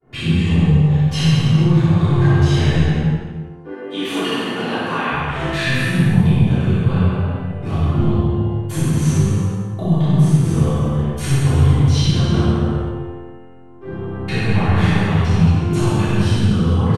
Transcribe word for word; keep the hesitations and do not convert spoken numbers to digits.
贫穷欠你多少多少钱？一副正直的烂牌，是父母给你的悲观。冷漠、自私、过度自责、自我厌弃等等。这位二十的环境造成的性格或者